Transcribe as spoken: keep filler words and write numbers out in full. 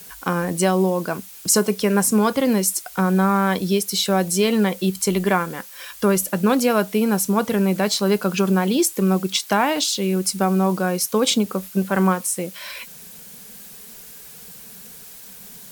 а, диалога. Все-таки насмотренность, она есть еще отдельно и в Телеграме. То есть одно дело, ты насмотренный, да, человек как журналист, ты много читаешь, и у тебя много источников информации.